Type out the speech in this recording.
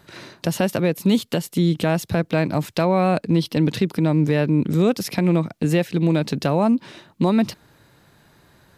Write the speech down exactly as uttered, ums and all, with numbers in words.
Das heißt aber jetzt nicht, dass die Gaspipeline auf Dauer nicht in Betrieb genommen werden wird. Es kann nur noch sehr viele Monate dauern. Momentan